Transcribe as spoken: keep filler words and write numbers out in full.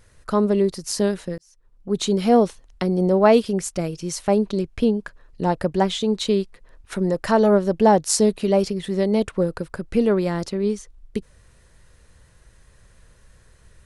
convoluted surface, which in health and in the waking state is faintly pink, like a blushing cheek, from the color of the blood circulating through the network of capillary arteries,